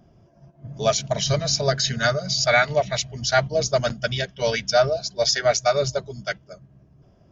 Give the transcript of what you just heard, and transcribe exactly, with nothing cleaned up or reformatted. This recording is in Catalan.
Les persones seleccionades seran les responsables de mantenir actualitzades les seves dades de contacte.